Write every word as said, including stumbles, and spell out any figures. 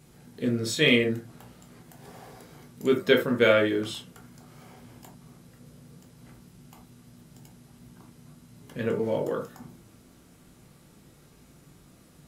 in the scene with different values, and it will all work.